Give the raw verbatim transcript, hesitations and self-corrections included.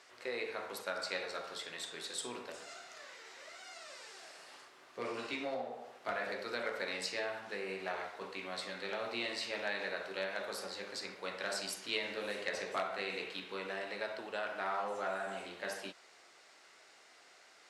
que deja constancia de las actuaciones que hoy se surtan. Por último, para efectos de referencia de la continuación de la audiencia, la delegatura deja constancia que se encuentra asistiéndola y que hace parte del equipo de la delegatura la abogada Nelly Castillo.